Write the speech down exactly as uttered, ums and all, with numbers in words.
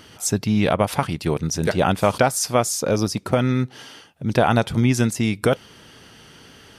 die aber Fachidioten sind, ja. die einfach das, was, also sie können, mit der Anatomie sind sie Götter.